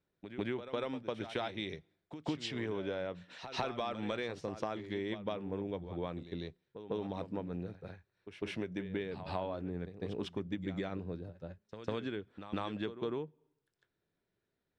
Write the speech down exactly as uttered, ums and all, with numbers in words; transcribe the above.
मुझे परम पद चाहिए, कुछ भी हो जाए। अब हर बार मरे संसार के, एक बार मरूंगा भगवान के लिए, तो महात्मा बन जाता है। उसमें दिव्य भाव आने लगते हैं, उसको दिव्य ज्ञान हो जाता है। समझ रहे हो? नाम जप करो,